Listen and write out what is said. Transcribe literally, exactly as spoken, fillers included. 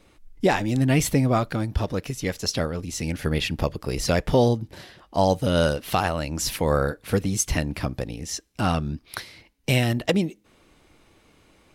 Yeah, I mean, the nice thing about going public is you have to start releasing information publicly. So I pulled all the filings for for these ten companies. Um, and I mean,